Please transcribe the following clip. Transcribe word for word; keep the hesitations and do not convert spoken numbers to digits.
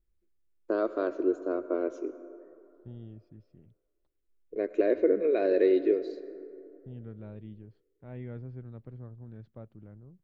Estaba fácil, estaba fácil. Sí, sí, sí. La clave fueron los ladrillos. Y los ladrillos. Ahí vas a ser una persona con una espátula, ¿no?